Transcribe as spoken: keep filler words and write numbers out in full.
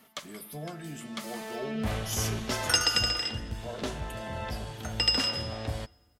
The authorities in Bordeaux searched